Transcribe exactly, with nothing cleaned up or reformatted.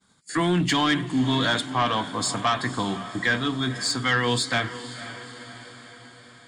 Throne joined Google as part of a sabbatical, together with Severo Stan.